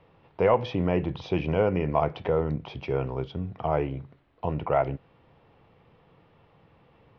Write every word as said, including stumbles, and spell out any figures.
They obviously made a decision early in life to go into journalism, that is undergrad.